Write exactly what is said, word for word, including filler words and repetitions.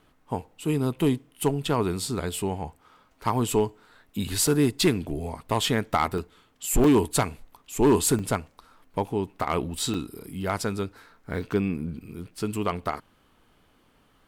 哦，所以呢，对宗教人士来说，哈、哦，他会说，以色列建国啊，到现在打的所有仗，所有胜仗，包括打了五次以阿战争，还跟珍珠党打，